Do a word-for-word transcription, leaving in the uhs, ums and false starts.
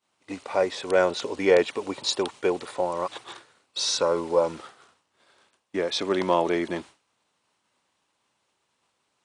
pace around sort of the edge, but we can still build the fire up. So um, yeah, it's a really mild evening.